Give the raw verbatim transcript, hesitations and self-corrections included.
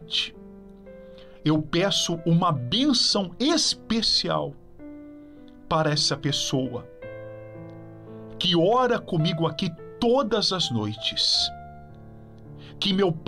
eu peço uma bênção especial para essa pessoa que ora comigo aqui todas as noites. Que meu